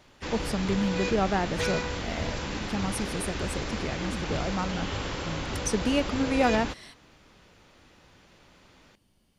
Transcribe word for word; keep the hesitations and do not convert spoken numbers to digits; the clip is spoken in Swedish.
Och som blir mindre bra väder så eh, kan man sysselsätta sig, tycker jag, ganska bra i Malmö. Så det kommer vi göra.